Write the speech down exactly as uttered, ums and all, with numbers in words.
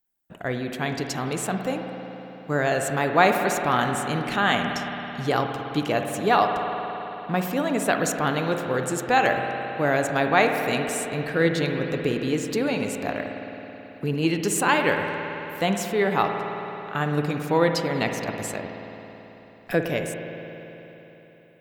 "Are you trying to tell me something?" Whereas my wife responds in kind. Yelp begets Yelp. My feeling is that responding with words is better, whereas my wife thinks encouraging what the baby is doing is better. We need a decider. Thanks for your help. I'm looking forward to your next episode. Okay.